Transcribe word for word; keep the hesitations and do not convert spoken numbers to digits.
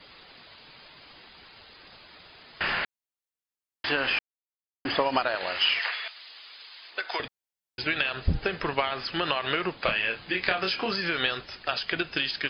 São amarelas. A cor do I N E M tem por base uma norma europeia dedicada exclusivamente às características